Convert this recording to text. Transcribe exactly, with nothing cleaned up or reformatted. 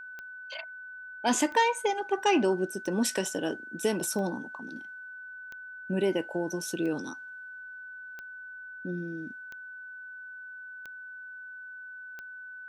あ、社会性の高い動物ってもしかしたら全部そうなのかもね。群れで行動するような。うん。